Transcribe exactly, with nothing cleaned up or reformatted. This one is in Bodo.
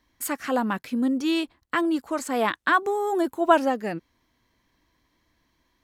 आसा खालामाखैमोन दि आंनि खरसाया आबुङै कभार जागोन।